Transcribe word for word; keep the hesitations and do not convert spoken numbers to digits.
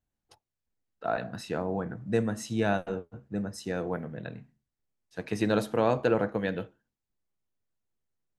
Está demasiado bueno, demasiado, demasiado bueno, Melanie. O sea que si no lo has probado, te lo recomiendo.